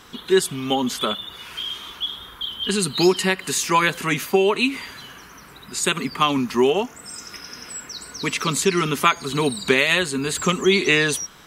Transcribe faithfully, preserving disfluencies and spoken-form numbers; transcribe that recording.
this monster. This is a Bowtech Destroyer three forty, the seventy pound draw, which, considering the fact there's no bears in this country, is